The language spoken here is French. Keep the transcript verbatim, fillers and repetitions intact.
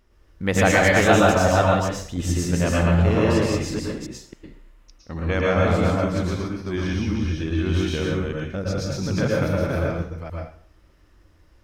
Mais ça reste à la science, puis c'est vraiment réaliste. Vraiment, j'ai juste